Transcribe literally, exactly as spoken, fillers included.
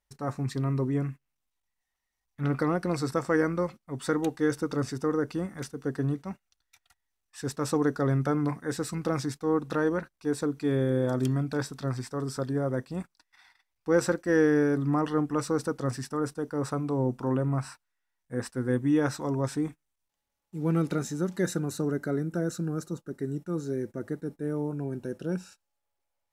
está funcionando bien. En el canal que nos está fallando, observo que este transistor de aquí, este pequeñito, se está sobrecalentando. Ese es un transistor driver, que es el que alimenta este transistor de salida de aquí. Puede ser que el mal reemplazo de este transistor esté causando problemas este, de vías o algo así. Y bueno, el transistor que se nos sobrecalienta es uno de estos pequeñitos de paquete T O noventa y tres.